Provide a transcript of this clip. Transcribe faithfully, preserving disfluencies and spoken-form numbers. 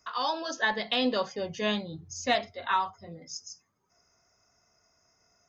"Almost at the end of your journey," said the alchemist.